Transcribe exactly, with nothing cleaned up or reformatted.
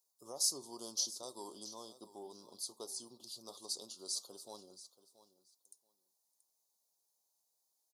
Russell wurde in Chicago, Illinois, geboren und zog als Jugendlicher nach Los Angeles, Kalifornien.